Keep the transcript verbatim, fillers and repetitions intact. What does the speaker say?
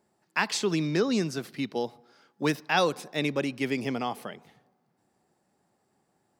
Actually, millions of people without anybody giving him an offering.